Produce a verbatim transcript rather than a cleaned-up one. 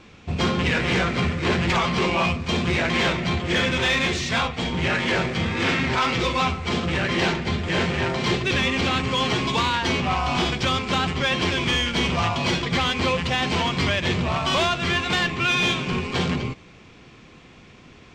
Hear the natives shout, yeah, yeah, Congo up, yeah, yeah, yeah, yeah. The natives are going wild, the drums are spreading the news, the Congo cats want credit for the rhythm and blues.